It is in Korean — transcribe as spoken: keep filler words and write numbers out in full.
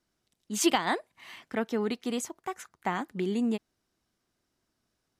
이 시간 그렇게 우리끼리 속닥속닥 밀린 얘기